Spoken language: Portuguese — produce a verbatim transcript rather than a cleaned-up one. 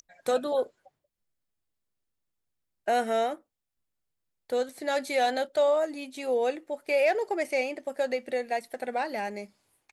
Todo, aham, todo final de ano eu tô ali de olho, porque eu não comecei ainda porque eu dei prioridade para trabalhar, né?